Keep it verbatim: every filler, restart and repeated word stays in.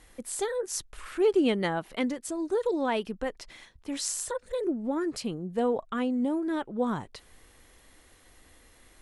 It sounds pretty enough, and it's a little like, but there's something wanting, though I know not what.